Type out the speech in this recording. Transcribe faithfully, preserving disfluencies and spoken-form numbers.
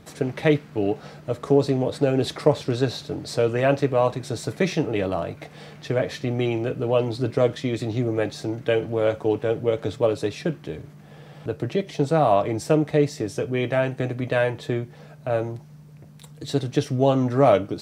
often capable of causing what's known as cross-resistance. So the antibiotics are sufficiently alike to actually mean that the ones, the drugs used in human medicine don't work or don't work as well as they should do. The predictions are, in some cases, that we're down, going to be down to um, sort of just one drug that's